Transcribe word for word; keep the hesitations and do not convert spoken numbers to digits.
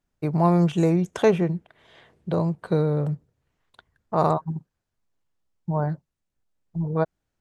Et moi-même, je l'ai eu très jeune. Donc, euh, ah, ouais, ouais.